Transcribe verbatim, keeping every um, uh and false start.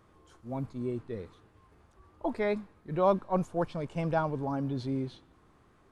twenty-eight days. Okay, your dog unfortunately came down with Lyme disease.